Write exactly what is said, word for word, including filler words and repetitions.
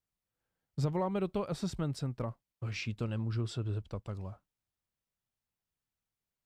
Zavoláme do toho assessment centra. Hoší, to nemůžou se zeptat takhle.